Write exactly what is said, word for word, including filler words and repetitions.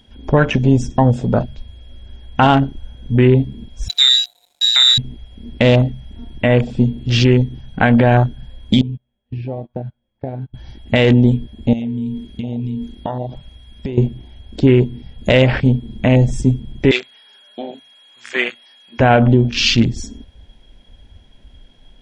Portuguese alphabet: A, B, C, E, F, G, H, I, J, K, L, M, N, O, P, Q, R, S, T, U, V, W, X.